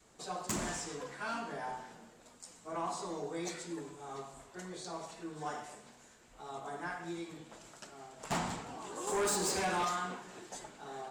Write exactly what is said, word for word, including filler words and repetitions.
Self-defense in combat, but also a way to uh, bring yourself through life uh, by not meeting uh, forces head on.